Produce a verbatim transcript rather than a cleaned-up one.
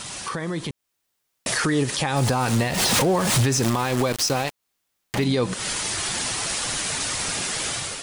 Kramer, you can creative cow dot net or visit my website, video